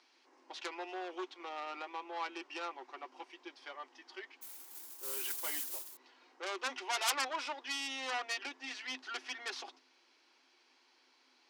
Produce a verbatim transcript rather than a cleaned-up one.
Parce qu'à un moment en route, ma, la maman allait bien, donc on a profité de faire un petit truc. Euh, j'ai pas eu le temps. Euh, donc voilà, alors aujourd'hui, on est le dix-huit, le film est sorti.